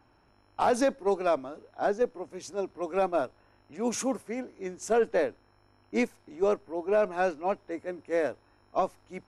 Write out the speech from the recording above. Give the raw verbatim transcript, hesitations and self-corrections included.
as a programmer, as a professional programmer, you should feel insulted if your program has not taken care of keeping